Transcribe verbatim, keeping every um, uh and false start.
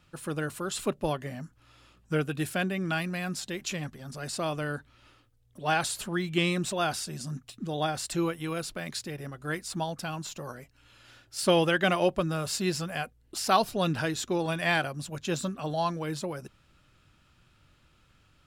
for their first football game. They're the defending nine-man state champions. I saw their last three games last season, the last two at U S Bank Stadium, a great small-town story. So they're going to open the season at Southland High School in Adams, which isn't a long ways away.